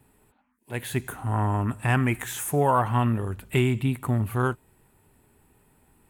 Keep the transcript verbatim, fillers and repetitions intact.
Lexicon M X four hundred A D converter.